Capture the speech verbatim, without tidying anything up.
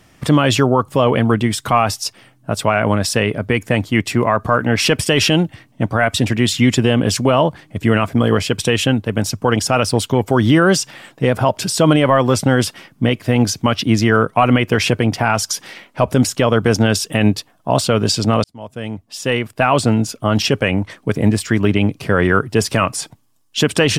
optimize your workflow and reduce costs. That's why I want to say a big thank you to our partner, ShipStation, and perhaps introduce you to them as well. If you're not familiar with ShipStation, they've been supporting Side Hustle School for years. They have helped so many of our listeners make things much easier, automate their shipping tasks, help them scale their business, and also, this is not a small thing, save thousands on shipping with industry-leading carrier discounts. ShipStation